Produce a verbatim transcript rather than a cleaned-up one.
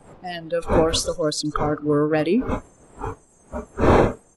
And of course the horse and cart were ready.